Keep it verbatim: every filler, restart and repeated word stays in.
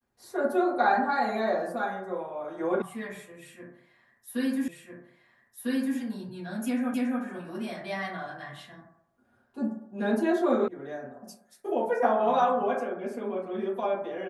是，就感觉它应该也算一种有点。确实是，所以就是是，所以就是你你能接受接受这种有点恋爱脑的男生？就能接受有有恋的，我不想我把我整个生活重心放在别人。